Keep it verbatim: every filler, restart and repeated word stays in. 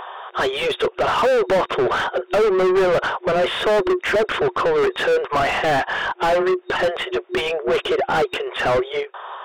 I used up the whole bottle, and oh Marilla, when I saw the dreadful colour it turned my hair, I repented of being wicked, I can tell you.